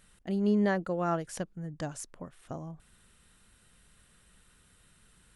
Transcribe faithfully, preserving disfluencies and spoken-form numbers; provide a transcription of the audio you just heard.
and he need not go out except in the dust, poor fellow.